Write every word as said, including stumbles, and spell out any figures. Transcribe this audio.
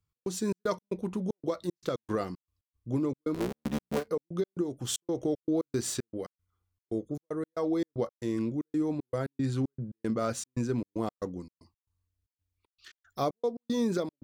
Okusinziira ku mukutu gwo ogwa Instagram, guno gwe mulundi gwe ogugenda okusooka okuwozesebwa okuva lwe yaweebwa engule y'omulwanirizi w'eddembe asinze mu mwaka guno. Ab'obuyinza mu